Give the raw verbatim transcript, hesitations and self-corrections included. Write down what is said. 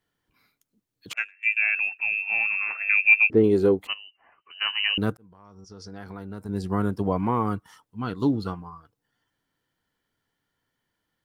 Thing is okay. Nothing bothers us and acting like nothing is running through our mind, we might lose our mind.